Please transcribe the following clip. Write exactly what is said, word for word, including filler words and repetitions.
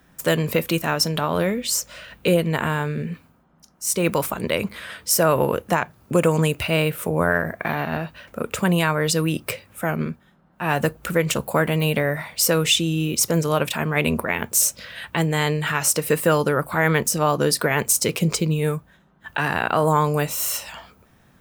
than fifty thousand dollars in um, stable funding. So that would only pay for uh, about twenty hours a week from uh, the provincial coordinator. So she spends a lot of time writing grants and then has to fulfill the requirements of all those grants to continue uh, along with